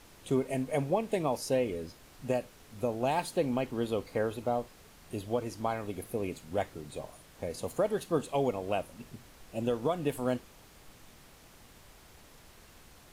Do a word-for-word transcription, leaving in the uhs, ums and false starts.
to it. And, and one thing I'll say is that the last thing Mike Rizzo cares about is what his minor league affiliates' records are. Okay, so Fredericksburg's oh and eleven, and their run differential